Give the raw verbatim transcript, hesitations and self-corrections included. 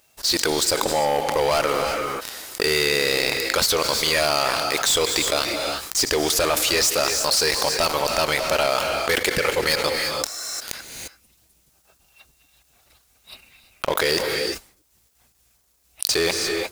Si te gusta como probar eh, gastronomía exótica, si te gusta la fiesta, no sé, contame, contame para ver qué te recomiendo. Ok. Sí, sí.